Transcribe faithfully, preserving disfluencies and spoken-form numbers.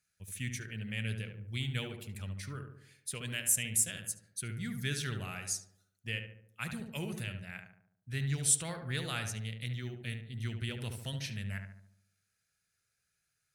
future in a manner that we know it can come true. So in that same sense, so if you visualize that I don't owe them that, then you'll start realizing it, and you'll and, and you'll be able to function in that